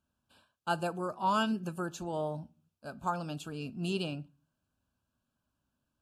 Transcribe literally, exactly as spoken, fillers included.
uh, that were on the virtual uh, parliamentary meeting